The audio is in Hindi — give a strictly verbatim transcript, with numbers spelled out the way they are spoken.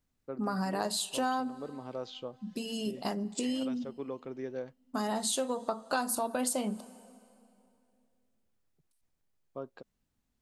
कर दीजिए। Maharashtra. Option number Maharashtra. B. ए, एमपी। महाराष्ट्र को लॉक कर दिया जाए। महाराष्ट्र को पक्का सौ परसेंट? पक्का।